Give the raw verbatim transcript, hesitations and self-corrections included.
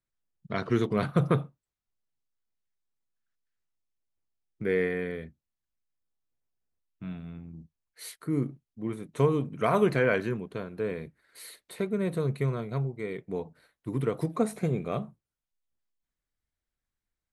아, 그러셨구나. 네. 음, 그, 모르겠어요. 저도 락을 잘 알지는 못하는데, 최근에 저는 기억나는 게 한국에 뭐, 누구더라? 국가스텐인가?